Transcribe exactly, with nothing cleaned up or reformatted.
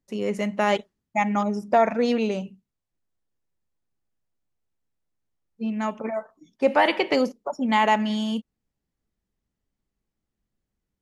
Sí, de sentada. Ya no, eso está horrible. Sí, no, pero qué padre que te guste cocinar. A mí